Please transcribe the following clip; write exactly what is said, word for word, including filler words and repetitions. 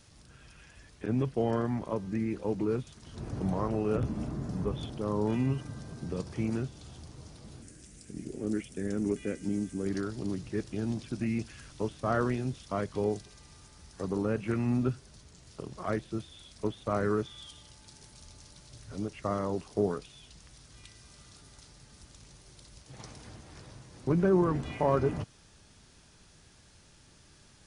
in the form of the obelisk, the monolith, the stones, the penis. And you'll understand what that means later when we get into the Osirian cycle, or the legend of Isis, Osiris, and the child Horus. When they were imparted